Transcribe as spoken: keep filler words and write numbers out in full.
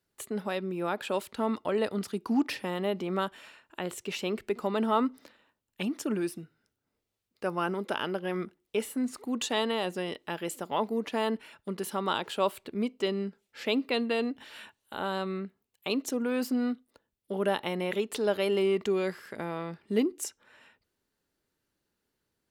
letzten halben Jahr geschafft haben, alle unsere Gutscheine, die wir als Geschenk bekommen haben, einzulösen. Da waren unter anderem Essensgutscheine, also ein Restaurantgutschein, und das haben wir auch geschafft, mit den Schenkenden ähm, einzulösen, oder eine Rätselrallye durch äh, Linz.